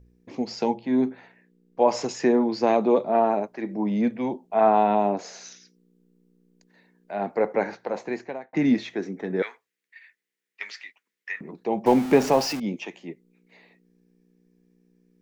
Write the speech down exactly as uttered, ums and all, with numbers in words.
função que possa ser usado, atribuído às, para pra, as três características, entendeu? Temos que, então, vamos pensar o seguinte aqui.